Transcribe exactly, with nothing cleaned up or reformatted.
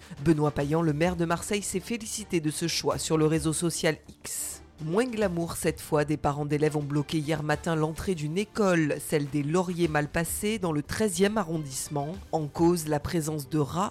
Benoît Payan, le maire de Marseille, s'est félicité de ce choix sur le réseau social X. Moins glamour cette fois, des parents d'élèves ont bloqué hier matin l'entrée d'une école, celle des Lauriers Malpassés dans le treizième arrondissement. En cause, la présence de rats